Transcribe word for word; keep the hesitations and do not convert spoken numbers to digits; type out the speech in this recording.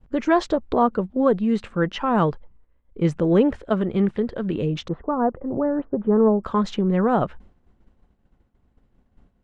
The dressed-up block of wood used for a child is the length of an infant of the age described and wears the general costume thereof.